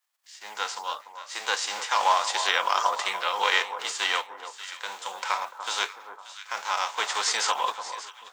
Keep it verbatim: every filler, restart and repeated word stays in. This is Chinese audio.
新的什么新的心跳啊，其实也蛮好听的，我也一直有跟踪他，就是看他会出新什么